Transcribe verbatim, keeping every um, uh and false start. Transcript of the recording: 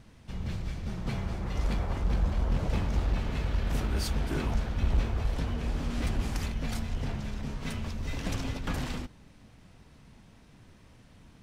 This will do.